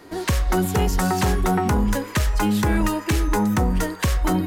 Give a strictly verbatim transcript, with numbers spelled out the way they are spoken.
我最想见的某人，其实我并不否认，我